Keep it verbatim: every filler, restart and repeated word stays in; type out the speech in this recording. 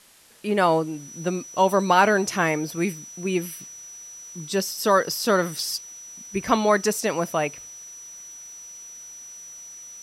you know, the over modern times, we've we've just sort sort of become more distant with like